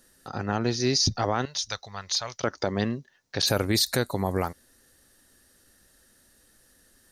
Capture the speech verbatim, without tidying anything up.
Anàlisis abans de començar el tractament que servisca com a blanc.